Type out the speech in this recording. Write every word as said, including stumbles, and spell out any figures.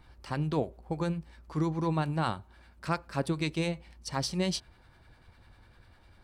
단독 혹은 그룹으로 만나 각 가족에게 자신의